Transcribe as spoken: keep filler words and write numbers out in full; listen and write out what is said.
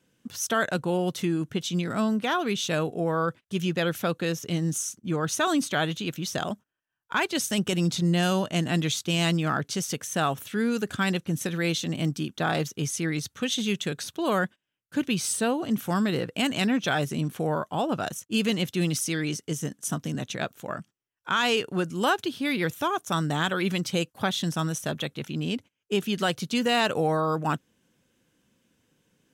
start a goal to pitching your own gallery show or give you better focus in your selling strategy if you sell. I just think getting to know and understand your artistic self through the kind of consideration and deep dives a series pushes you to explore could be so informative and energizing for all of us, even if doing a series isn't something that you're up for. I would love to hear your thoughts on that or even take questions on the subject if you need. If you'd like to do that or want